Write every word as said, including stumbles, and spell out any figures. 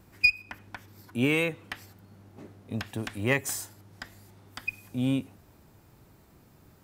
A into x E